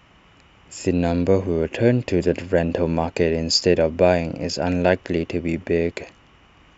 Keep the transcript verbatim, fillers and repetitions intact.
the number who return to the rental market instead of buying is unlikely to be big